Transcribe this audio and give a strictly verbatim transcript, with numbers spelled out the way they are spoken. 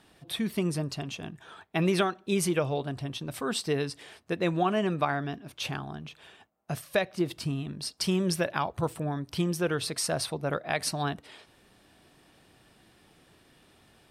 two things in tension, and these aren't easy to hold in tension. The first is that they want an environment of challenge, effective teams, teams that outperform, teams that are successful, that are excellent.